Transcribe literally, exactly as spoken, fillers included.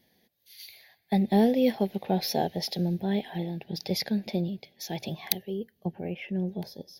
An earlier hovercraft service to Mumbai Island was discontinued, citing heavy operational losses.